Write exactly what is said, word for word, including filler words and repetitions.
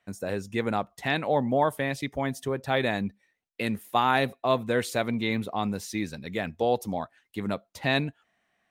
that has given up ten or more fantasy points to a tight end in five of their seven games on the season. Again, Baltimore giving up ten